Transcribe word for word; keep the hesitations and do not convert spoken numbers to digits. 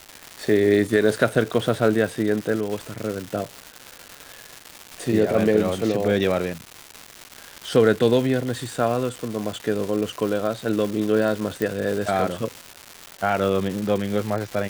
Si tienes que hacer cosas al día siguiente, luego estás reventado. Sí, sí, yo también ver, pero solo... se puede llevar bien. Sobre todo viernes y sábado es cuando más quedo con los colegas. El domingo ya es más día de descanso. Claro, claro domingo, domingo es más estar en